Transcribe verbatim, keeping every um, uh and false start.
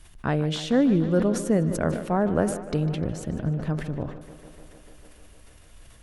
I assure you little sins are far less dangerous and uncomfortable.